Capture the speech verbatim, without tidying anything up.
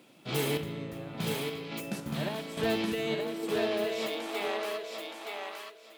Here, here, that's the place where